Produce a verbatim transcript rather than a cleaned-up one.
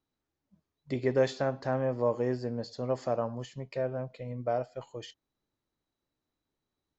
دیگه داشتم طعم واقعی زمستون رو فراموش می‌کردم که این برف خشک